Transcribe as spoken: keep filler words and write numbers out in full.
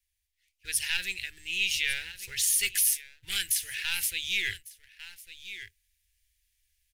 He was having amnesia for six months, for half a year.